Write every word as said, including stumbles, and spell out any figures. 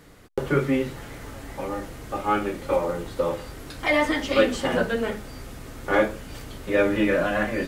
Trophies are behind the car and stuff. It hasn't changed since I've been there. Alright. You got everything.